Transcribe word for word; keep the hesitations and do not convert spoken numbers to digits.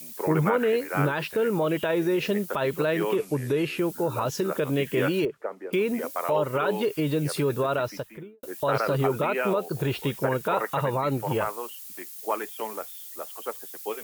उन्होंने national monetization pipeline के उद्देश्यों को हासिल करने के लिए केंद्र और राज्य एजेंसियों द्वारा सक्रिय और सहयोगात्मक दृष्टिकोण का आह्वान किया।